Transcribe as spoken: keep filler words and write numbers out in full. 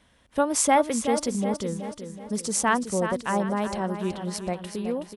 From a self-interested motive, Mister Sanford, that I might have a greater respect for you,